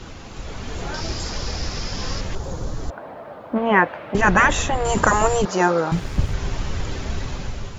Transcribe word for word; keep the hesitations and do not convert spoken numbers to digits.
Нет, я дальше никому не делаю.